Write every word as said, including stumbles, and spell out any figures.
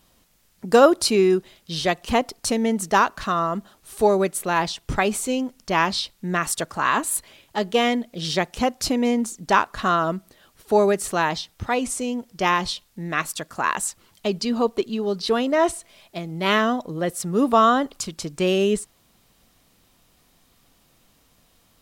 Go to jacquettetimmons.com forward slash pricing dash masterclass. Again, jacquettetimmons.com forward slash pricing dash masterclass. I do hope that you will join us. And now let's move on to today's